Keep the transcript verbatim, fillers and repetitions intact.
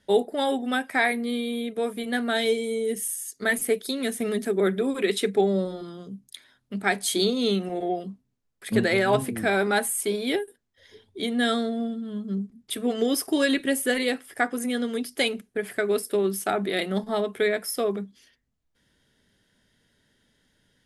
Ou com alguma carne bovina mais, mais sequinha, sem muita gordura, tipo um, um patinho, porque daí ela Hum, fica macia e não. Tipo, o músculo ele precisaria ficar cozinhando muito tempo pra ficar gostoso, sabe? Aí não rola pro yakisoba.